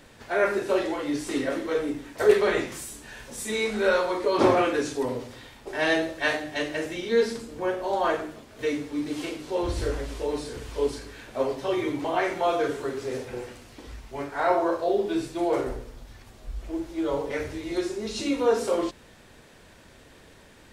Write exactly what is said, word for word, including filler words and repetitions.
I don't have to tell you what you see. Everybody, everybody's seen the, what goes on in this world. And, and, and as the years went on, they, we became closer and closer and closer. I will tell you, my mother, for example, when our oldest daughter, you know, after years in yeshiva, so